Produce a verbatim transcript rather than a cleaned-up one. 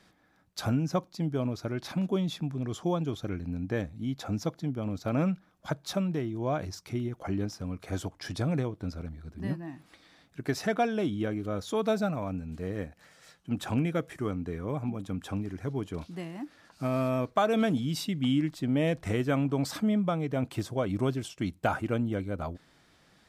전석진 변호사를 참고인 신분으로 소환 조사를 했는데 이 전석진 변호사는 화천대유와 에스케이의 관련성을 계속 주장을 해왔던 사람이거든요. 네네. 이렇게 세 갈래 이야기가 쏟아져 나왔는데 좀 정리가 필요한데요. 한번 좀 정리를 해보죠. 네. 어, 빠르면 이십이 일쯤에 대장동 삼 인방에 대한 기소가 이루어질 수도 있다. 이런 이야기가 나오고